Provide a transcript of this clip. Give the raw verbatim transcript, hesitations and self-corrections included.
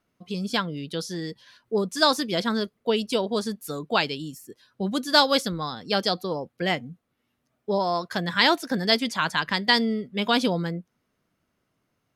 偏向于就是我知道是比较像是归咎或是责怪的意思，我不知道为什么要叫做 blame， 我可能还要可能再去查查看，但没关系，我们